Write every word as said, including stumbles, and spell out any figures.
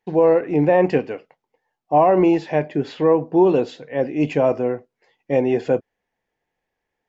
were invented, armies had to throw bullets at each other, and if a